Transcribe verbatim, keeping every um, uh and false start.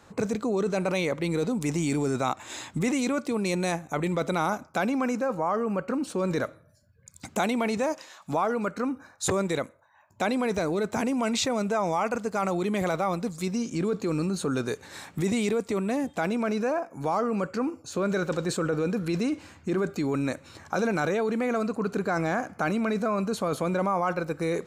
குற்றத்திற்கு ஒரு தண்டனை அப்படிங்கிறதும் விதி இருபது தான். விதி இருபத்தி ஒன்று என்ன அப்படின்னு பார்த்தோன்னா, தனி மனித வாழ்வு மற்றும் சுதந்திரம். தனி மனித வாழ்வு மற்றும் சுதந்திரம். தனி மனித ஒரு தனி மனுஷன் வந்து அவன் வாழ்கிறதுக்கான உரிமைகளை தான் வந்து விதி இருபத்தி ஒன்றுன்னு சொல்லுது. விதி இருபத்தி ஒன்று தனி மனித வாழ்வு மற்றும் சுதந்திரத்தை பற்றி சொல்கிறது வந்து விதி இருபத்தி ஒன்று. அதில் நிறைய உரிமைகளை வந்து கொடுத்துருக்காங்க. தனி மனிதன் வந்து சு சுதந்திரமாக வாழ்கிறதுக்கு